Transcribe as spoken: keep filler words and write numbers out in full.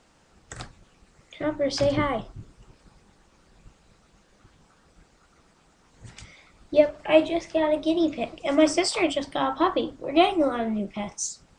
Chopper, say hi. Yep, I just got a guinea pig, and my sister just got a puppy. We're getting a lot of new pets.